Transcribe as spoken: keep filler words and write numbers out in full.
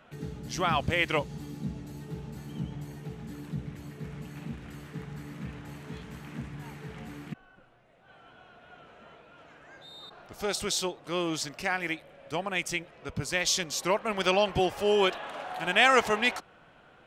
João Pedro. The first whistle goes and Cagliari dominating the possession. Strootman with a long ball forward and an error from Nick.